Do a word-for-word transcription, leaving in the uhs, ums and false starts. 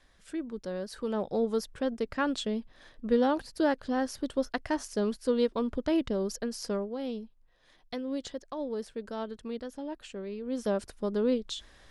Freebooters, who now overspread the country, belonged to a class which was accustomed to live on potatoes and sour whey, and which had always regarded meat as a luxury reserved for the rich.